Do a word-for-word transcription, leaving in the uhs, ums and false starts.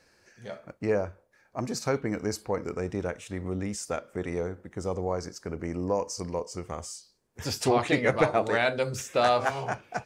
Yeah. Yeah. I'm just hoping at this point that they did actually release that video, because otherwise it's going to be lots and lots of us just talking, talking about, about random stuff.